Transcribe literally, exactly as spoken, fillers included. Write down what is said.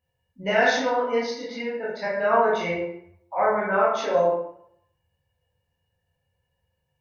National Institute of Technology, Arunachal